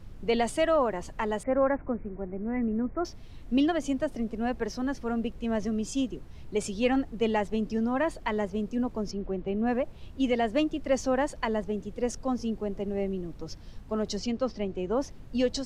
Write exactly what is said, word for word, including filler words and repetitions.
De las cero horas a las cero horas con cincuenta y nueve minutos, mil novecientas treinta y nueve personas fueron víctimas de homicidio. Le siguieron de las veintiuna horas a las veintiuna con cincuenta y nueve y de las veintitrés horas a las veintitrés con cincuenta y nueve minutos, con ochocientos treinta y dos y ochocientos